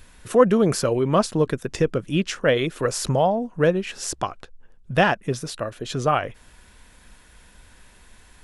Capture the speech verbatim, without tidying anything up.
Before doing so, we must look at the tip of each ray for a small reddish spot. That is the starfish's eye.